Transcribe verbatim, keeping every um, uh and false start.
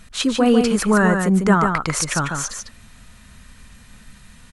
She weighed his words in dark distrust.